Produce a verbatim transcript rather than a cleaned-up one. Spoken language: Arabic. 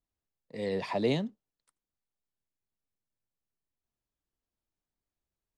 آه، حاليا.